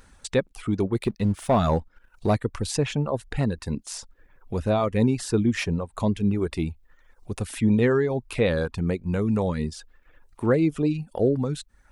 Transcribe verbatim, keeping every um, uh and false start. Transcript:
stepped through the wicket in file like a procession of penitents, without any solution of continuity, with a funereal care to make no noise, gravely, almost